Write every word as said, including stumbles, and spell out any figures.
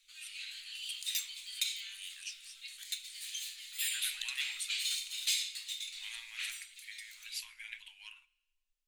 يعني انا وانا مثلا وانا عامه كان في واحد صاحبي يعني بدور